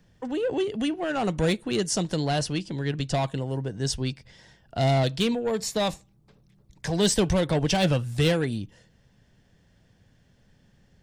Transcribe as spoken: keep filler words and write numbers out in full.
We, we we weren't on a break. We had something last week, and we're going to be talking a little bit this week. Uh, Game Awards stuff, Callisto Protocol, which I have a very